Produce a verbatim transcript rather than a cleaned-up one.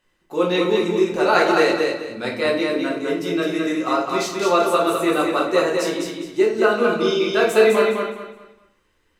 ಕೊನೆಗೂ ಹಿಂದಿನ ತರ ಆಗಿದೆ. ಮೆಕ್ಯಾನಿಕ್ ನನ್ನ ಎಂಜಿನ್ ನಲ್ಲಿ ಆ ಕ್ಲಿಷ್ಟವಾದ ಸಮಸ್ಯೆನ ಪತ್ತೆ ಹಚ್ಚಿ ಎಲ್ಲಾನು ನೀಟಾಗಿ ಸರಿ ಮಾಡಿ